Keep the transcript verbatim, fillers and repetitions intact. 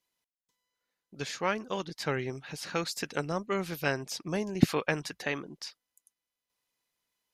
The Shrine Auditorium has hosted a number of events mainly for entertainment.